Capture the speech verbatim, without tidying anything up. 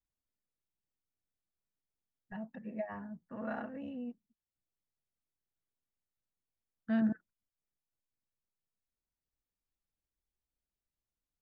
Patria todavía. Ujú.